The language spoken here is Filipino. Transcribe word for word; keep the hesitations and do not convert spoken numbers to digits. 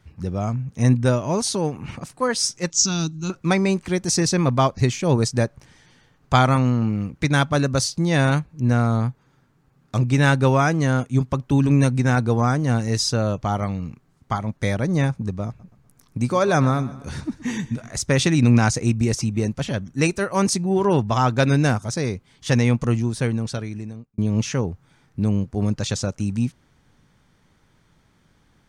Diba? And uh, also, of course, it's uh, the, my main criticism about his show is that parang pinapalabas niya na ang ginagawa niya, yung pagtulong na ginagawa niya is uh, parang parang pera niya, 'di ba? Hindi ko alam ha. Especially nung nasa A B S C B N pa siya. Later on siguro baka gano'n na kasi siya na yung producer ng sarili ng yung show nung pumunta siya sa T V.